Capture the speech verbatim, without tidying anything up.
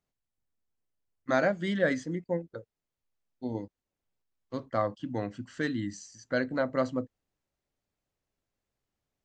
Maravilha, aí você me conta. Pô, total, que bom, fico feliz. Espero que na próxima